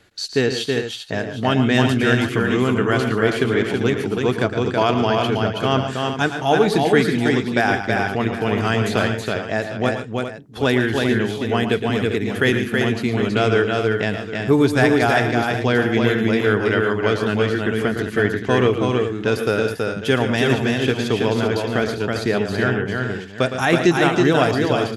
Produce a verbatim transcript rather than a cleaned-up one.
Stitch at One Man's Journey from Ruin to Restoration. We have a link for the book up at the bottom line dot com. I'm always intrigued when you look back at twenty twenty hindsight at what what players wind up getting traded from one team to another, and who was that guy, who was the player to be named later or whatever it was. And I know you're good friends with Ferry Dipoto, who does the general management so well now as president of the Seattle Mariners. But I did not realize